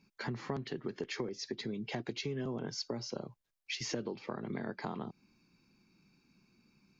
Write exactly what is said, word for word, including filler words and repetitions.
Confronted with the choice between cappuccino and espresso, she settled for an Americano.